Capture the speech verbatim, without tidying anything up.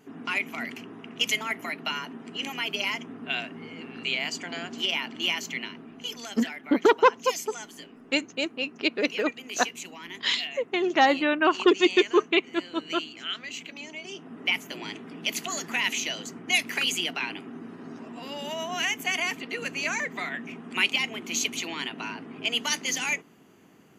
Aardvark. It's an aardvark, Bob. You know my dad? Uh, the astronaut? Yeah, the astronaut. He loves aardvarks, Bob. Just loves them. Have you ever been to Shipshawana? Uh, Indiana, the Amish community? That's the one. It's full of craft shows. They're crazy about them. Oh, what's that have to do with the aardvark? My dad went to Shipshawana, Bob, and he bought this aardvark.